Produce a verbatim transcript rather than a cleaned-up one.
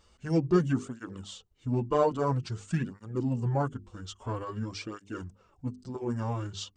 He will beg your forgiveness. He will bow down at your feet in the middle of the marketplace, cried Alyosha again, with glowing eyes.